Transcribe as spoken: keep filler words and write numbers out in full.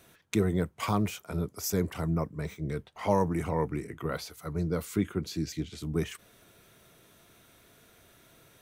giving it punch and at the same time not making it horribly, horribly aggressive. I mean, there are frequencies you just wish